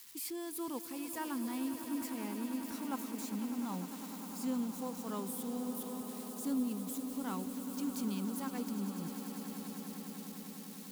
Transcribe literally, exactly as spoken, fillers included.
बिसोर जर'खायै जालांनाय हिंसायारि खावला खावसिनि उनाव जों हर हराव ज' ज' जोंनि नसुंफोराव डिउटि नेनो जागायदोंमोन।